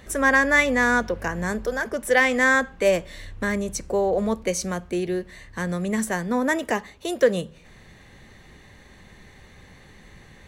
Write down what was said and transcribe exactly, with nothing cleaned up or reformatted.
つまらないなとか、なんとなく辛いなって毎日こう思ってしまっているあの皆さんの何かヒントに